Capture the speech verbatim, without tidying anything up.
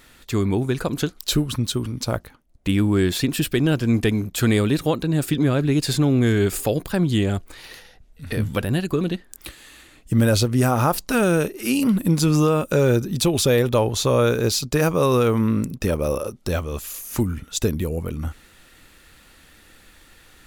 Joey Moe, velkommen til. Tusind, tusind tak. Det er jo øh, sindssygt spændende, og den, den turnerer jo lidt rundt, den her film i øjeblikket, til sådan nogle øh, forpremierer. Mm-hmm. Hvordan er det gået med det? Jamen altså, vi har haft øh, en indtil videre øh, i to sale dog, så, øh, så det har været øh, det har været det har været fuldstændig overvældende.